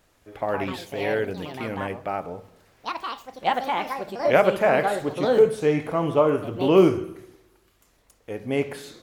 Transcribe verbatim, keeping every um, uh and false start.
parties fared in the Canaanite battle. We have a text which you, you have a text which you could say comes out of the blue. It makes